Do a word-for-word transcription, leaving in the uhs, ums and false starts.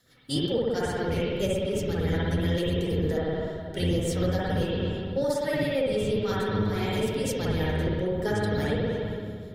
ഈ പോഡ്കാസ്റ്റിലൂടെ S B S Malayalam നിങ്ങളിലേക്ക് എത്തുന്നത്. പ്രിയ ശ്രോതാക്കളെ, ഓസ്ട്രേലിയയിലെ ദേശീയ മാധ്യമമായ എസ് ബി എസ് മലയാളത്തിൽ പോഡ്കാസ്റ്റുമായി